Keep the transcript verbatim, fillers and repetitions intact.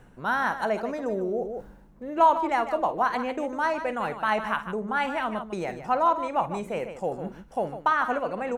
มากอะไรก็ไม่รู้รอบที่แล้วก็บอกว่าอันนี้ดูไหม้ไปหน่อยปลายผักดูไหม้ให้เอามาเปลี่ยนพอรอบนี้บอกมีเศษผมผมป้าเขาเลยบอกก็ไม่รู้